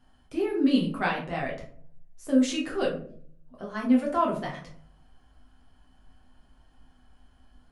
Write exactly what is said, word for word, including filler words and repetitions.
"Dear me!" cried Barrett. "So she could. Well, I never thought of that."